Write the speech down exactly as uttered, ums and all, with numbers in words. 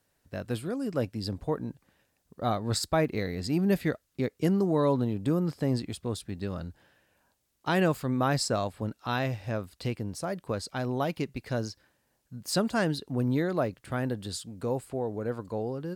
that. There's really like these important uh, respite areas. Even if you're you're in the world and you're doing the things that you're supposed to be doing, I know for myself, when I have taken side quests, I like it because sometimes when you're like trying to just go for whatever goal it is,